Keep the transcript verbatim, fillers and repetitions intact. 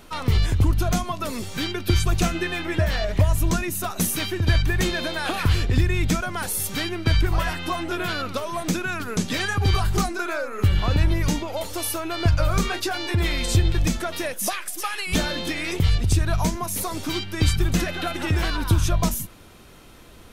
Kurtaramadın bin bir tuşla kendini bile. Bazılarıysa sefil rapleriyle dener. İleriyi göremez benim rapim, ayaklandırır, dallandırır, gene budaklandırır. Aleni ulu orta söyleme, övme kendini. Şimdi dikkat et, Bugs Bunny geldi. İçeri almazsam kılık değiştirip tekrar gelirim. Tuşa bas.